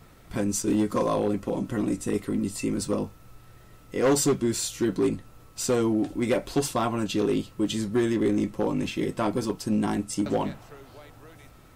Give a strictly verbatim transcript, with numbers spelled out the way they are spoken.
Pence, so you've got that all-important penalty taker in your team as well. It also boosts dribbling, so we get plus five on agility, which is really, really important this year. That goes up to ninety-one.